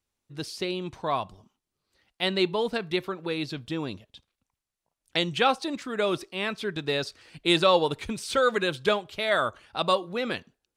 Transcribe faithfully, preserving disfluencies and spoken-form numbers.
the same problem. And they both have different ways of doing it. And Justin Trudeau's answer to this is, oh, well, the Conservatives don't care about women.